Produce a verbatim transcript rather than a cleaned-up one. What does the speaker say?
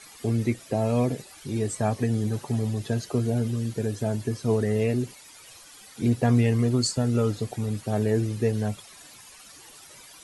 un dictador y estaba aprendiendo como muchas cosas muy interesantes sobre él. Y también me gustan los documentales de